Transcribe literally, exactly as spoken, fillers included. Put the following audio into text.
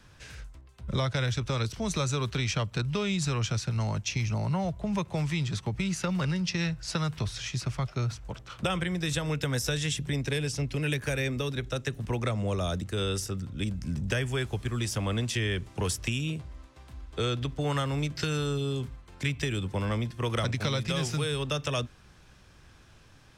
la care așteptăm răspuns la zero trei șapte doi zero șase nouă cinci nouă nouă. Cum vă convingeți copiii să mănânce sănătos și să facă sport? Da, am primit deja multe mesaje și printre ele sunt unele care îmi dau dreptate cu programul ăla, adică să îi dai voie copilului să mănânce prostii după un anumit criteriu, după un anumit program. Adică la tine sunt... voie odată la